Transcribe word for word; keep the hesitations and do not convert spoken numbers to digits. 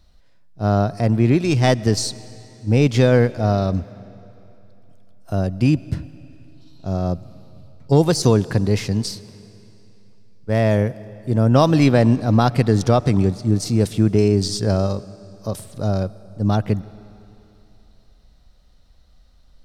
Uh, and we really had this major, um, uh, deep, uh, oversold conditions where, you know, normally when a market is dropping, you'll, you'll see a few days uh, of uh, the market